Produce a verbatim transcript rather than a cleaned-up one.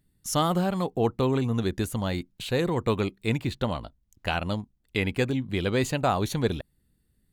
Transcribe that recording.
സാധാരണ ഓട്ടോകളിൽ നിന്ന് വ്യത്യസ്തമായി ഷെയർ ഓട്ടോകൾ എനിക്ക് ഇഷ്ടമാണ്, കാരണം എനിക്ക് അതിൽ വിലപേശേണ്ട ആവശ്യം വരില്ല.